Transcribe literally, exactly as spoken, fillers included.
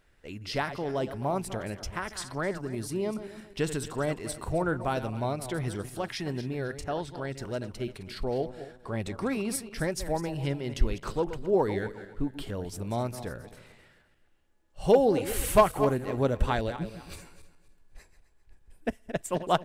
a jackal-like monster, and attacks Grant in the museum. Just as Grant is cornered by the monster, his reflection in the mirror tells Grant to let him take control. Grant agrees, transforming him into a cloaked warrior who kills the monster. Holy fuck, what a, what a pilot. That's a lot.